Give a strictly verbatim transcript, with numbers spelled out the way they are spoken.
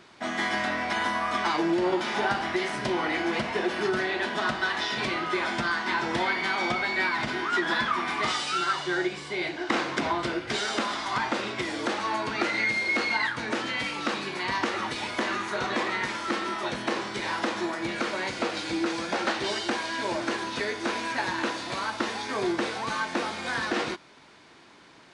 I woke up this morning with a grin upon my chin. Damn, I had one hell of a night, so I confess my dirty sin. I called a girl I hardly knew. Always knew about her thing. She had a decent southern accent, but still California slang. She wore her shorts too short, shirt too tight, lots of trolls, lots of mine.